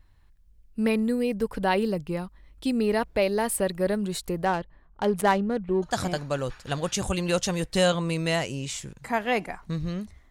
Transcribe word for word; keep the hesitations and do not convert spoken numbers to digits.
ਮੈਨੂੰ ਇਹ ਦੁਖਦਾਈ ਲੱਗਿਆ ਕਿ ਮੇਰਾ ਪਹਿਲਾ ਸਰਗਰਮ ਰਿਸ਼ਤੇਦਾਰ אלਜ਼ਾਈמਰ ਰੋਗ תחת הגבלות, למרות שיכולים להיות שם יותר מ-מאה איש. כרגע.